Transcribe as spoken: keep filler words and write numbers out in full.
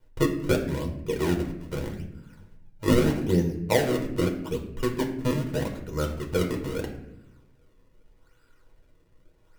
put them on the open thing, learn in all respects of perfect contact with the visible.